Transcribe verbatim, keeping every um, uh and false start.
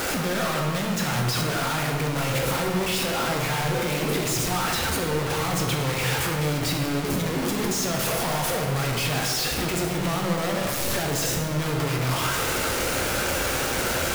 There are many times where I have been like, I wish that I had a, a spot or a repository for me to get the stuff off of my chest. Because if you bottle it up, that is no bueno.